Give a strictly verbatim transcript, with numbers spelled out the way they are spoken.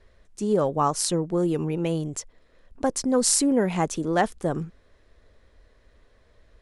deal while Sir William remained, but no sooner had he left them